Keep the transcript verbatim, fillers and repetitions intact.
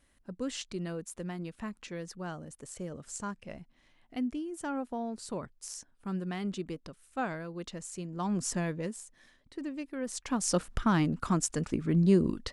A bush denotes the manufacture as well as the sale of sake, and these are of all sorts, from the mangy bit of fir, which has seen long service, to the vigorous truss of pine constantly renewed.